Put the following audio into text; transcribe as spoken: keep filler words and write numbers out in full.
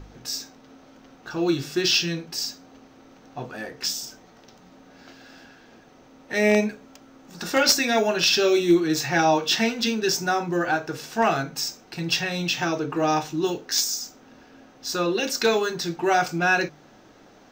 It's coefficient of x. And the first thing I want to show you is how changing this number at the front can change how the graph looks. So let's go into Graphmatic.